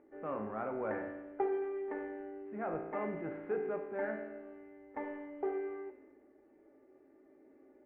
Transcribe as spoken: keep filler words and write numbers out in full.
thumb right away. See how the thumb just sits up there?